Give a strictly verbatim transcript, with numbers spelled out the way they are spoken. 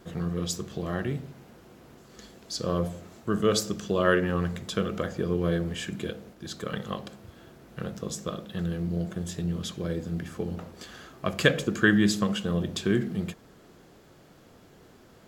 I can reverse the polarity. So I've reversed the polarity now, and I can turn it back the other way, and we should get this going up. And it does that in a more continuous way than before. I've kept the previous functionality too.